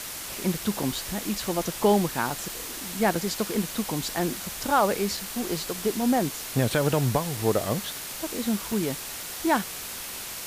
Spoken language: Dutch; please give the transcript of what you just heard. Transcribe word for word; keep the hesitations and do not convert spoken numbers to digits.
in de toekomst. Hè? Iets voor wat er komen gaat. Ja, dat is toch in de toekomst. En vertrouwen is, hoe is het op dit moment? Ja, zijn we dan bang voor de angst? Dat is een goeie. Ja,